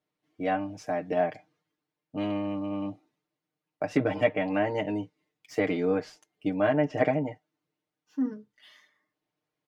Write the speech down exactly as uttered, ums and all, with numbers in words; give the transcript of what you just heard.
Yang sadar. Mmm, pasti banyak yang nanya nih, "Serius? Gimana caranya?" Hmm.